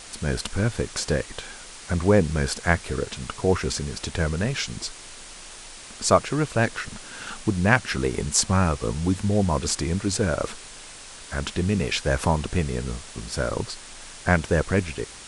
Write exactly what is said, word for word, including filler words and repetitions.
its most perfect state, and when most accurate and cautious in its determinations. Such a reflection would naturally inspire them with more modesty and reserve, and diminish their fond opinion of themselves and their prejudice